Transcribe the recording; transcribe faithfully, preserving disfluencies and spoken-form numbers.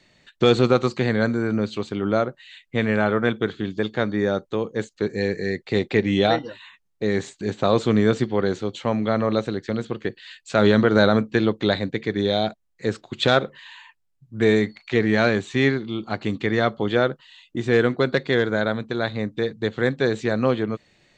Todos esos datos que generan desde nuestro celular generaron el perfil del candidato espe- eh, eh, que quería Estrella. es- Estados Unidos, y por eso Trump ganó las elecciones, porque sabían verdaderamente lo que la gente quería escuchar, de quería decir, a quién quería apoyar, y se dieron cuenta que verdaderamente la gente de frente decía, no, yo no.